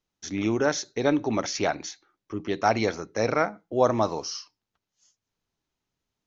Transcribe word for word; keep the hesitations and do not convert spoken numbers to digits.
lliures eren comerciants, propietàries de terra o armadors.